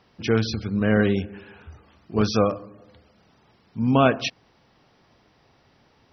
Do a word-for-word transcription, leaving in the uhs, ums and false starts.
Joseph and Mary was a much